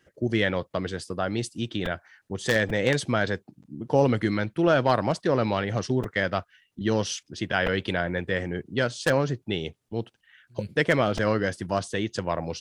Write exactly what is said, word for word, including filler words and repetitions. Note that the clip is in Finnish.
kuvien ottamisesta tai mistä ikinä, mutta se, että ne ensimmäiset kolmekymmentä tulee varmasti olemaan ihan surkeata, jos sitä ei ole ikinä ennen tehnyt, ja se on sitten niin, mutta tekemällä se oikeasti vasta se itsevarmuus